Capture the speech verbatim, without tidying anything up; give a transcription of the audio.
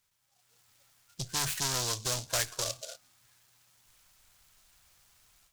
The first rule of Don't Fight Club.